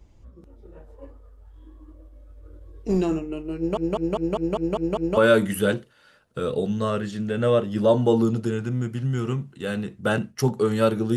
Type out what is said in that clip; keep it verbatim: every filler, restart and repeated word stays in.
No no no no no no no no no no no no. Baya güzel. Ee, onun haricinde ne var? Yılan balığını denedim mi bilmiyorum. Yani ben çok önyargılıyım.